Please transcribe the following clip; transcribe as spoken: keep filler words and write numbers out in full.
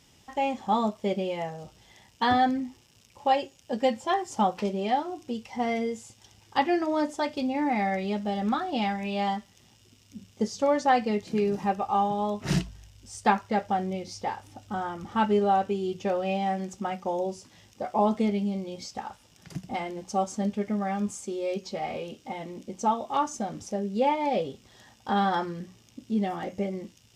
A haul video. Um, quite a good size haul video because I don't know what it's like in your area, but in my area, the stores I go to have all stocked up on new stuff. Um, Hobby Lobby, Joann's, Michael's, they're all getting in new stuff. And it's all centered around C H A, and it's all awesome. So yay! Um, you know, I've been